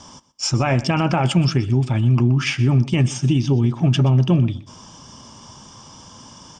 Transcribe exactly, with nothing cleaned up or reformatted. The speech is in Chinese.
此外，加拿大重水铀反应炉使用电磁力作为控制棒的动力。